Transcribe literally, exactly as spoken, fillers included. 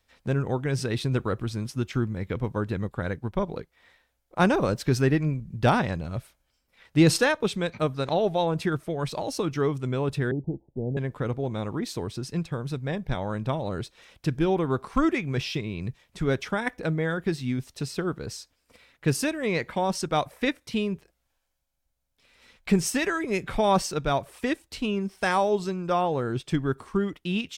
than an organization that represents the true makeup of our democratic republic. I know, it's because they didn't die enough. The establishment of the all-volunteer force also drove the military to expend an incredible amount of resources in terms of manpower and dollars to build a recruiting machine to attract America's youth to service. Considering it costs about fifteen Considering it costs about fifteen thousand dollars to recruit each